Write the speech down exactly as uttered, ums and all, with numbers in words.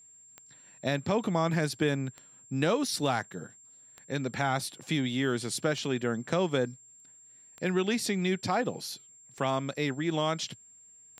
And Pokemon has been no slacker in the past few years, especially during COVID, in releasing new titles, from a relaunched